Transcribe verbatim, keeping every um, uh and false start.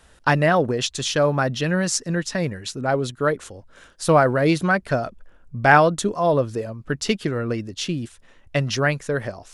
I now wished to show my generous entertainers that I was grateful, so I raised my cup, bowed to all of them, particularly the chief, and drank their health.